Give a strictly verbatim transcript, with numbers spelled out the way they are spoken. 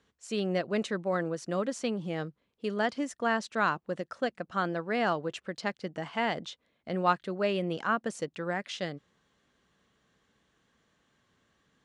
Seeing that Winterbourne was noticing him, he let his glass drop with a click upon the rail which protected the hedge, and walked away in the opposite direction.